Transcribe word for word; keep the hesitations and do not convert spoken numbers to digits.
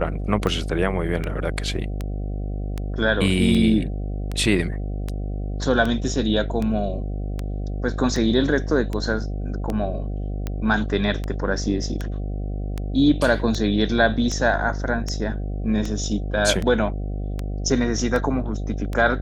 No, pues estaría muy bien, la verdad que sí. Claro, y... y... Sí, dime. Solamente sería como, pues, conseguir el resto de cosas, como mantenerte, por así decirlo. Y para conseguir la visa a Francia necesita, sí. bueno, se necesita como justificar